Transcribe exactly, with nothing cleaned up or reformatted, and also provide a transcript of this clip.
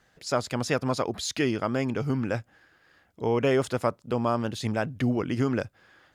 Så, så kan man se att de har så obskyra mängder humle. Och det är ofta för att de använder så himla dålig humle.